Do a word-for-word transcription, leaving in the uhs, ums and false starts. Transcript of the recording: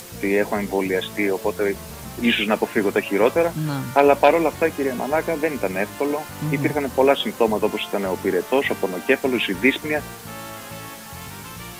ότι έχω εμβολιαστεί, οπότε ίσως να αποφύγω τα χειρότερα. Ναι. Αλλά παρόλα αυτά, κυρία Μανάκα, δεν ήταν εύκολο. Mm-hmm. Υπήρχαν πολλά συμπτώματα, όπως ήταν ο πυρετός, ο πονοκέφαλος, η δύσπνοια.